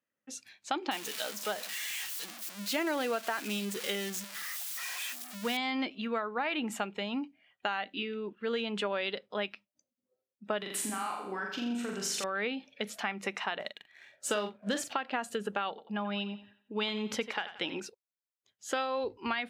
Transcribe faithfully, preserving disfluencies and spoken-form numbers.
Sometimes it does, but generally what that means is when you are writing something that you really enjoyed, like, but it's not working for the story, it's time to cut it. So this podcast is about knowing when to cut things. So my